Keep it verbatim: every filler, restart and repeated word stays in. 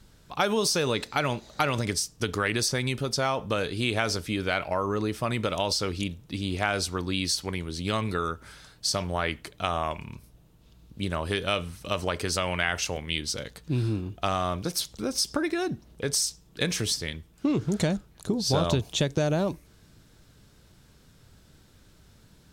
I will say, like, I don't I don't think it's the greatest thing he puts out, but he has a few that are really funny. But also he he has released when he was younger some like um you know his, of of like his own actual music. Mm-hmm. Um, that's that's pretty good. It's interesting. Hmm, okay, cool. So, we'll have to check that out.